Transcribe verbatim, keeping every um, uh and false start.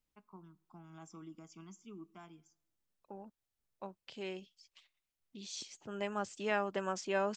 con, con las obligaciones tributarias. Oh, ok. Y son demasiados, demasiados